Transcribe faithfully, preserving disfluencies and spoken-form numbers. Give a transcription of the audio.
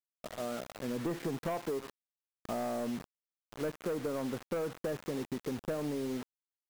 uh, an additional topic. Um, let's say that on the third session, if you can tell me